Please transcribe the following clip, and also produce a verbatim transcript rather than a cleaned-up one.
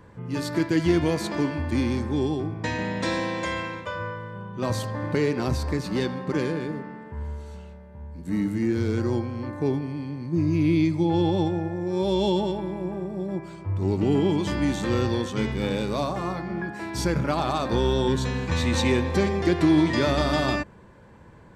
Y es que te llevas contigo las penas que siempre vivieron conmigo. Todos mis dedos se quedan cerrados si sienten que tú ya